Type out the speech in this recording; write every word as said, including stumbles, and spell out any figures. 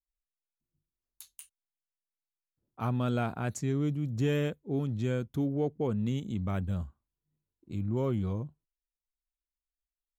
Àmàlà àti ewédú jẹ́ oúnjẹ tó wọ́pọ̀ ní Ìbàdàn, ìlú Ọ̀yọ́.